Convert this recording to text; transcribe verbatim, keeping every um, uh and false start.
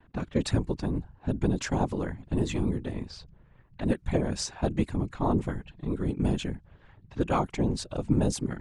Doctor Templeton had been a traveler in his younger days, and at Paris had become a convert in great measure to the doctrines of Mesmer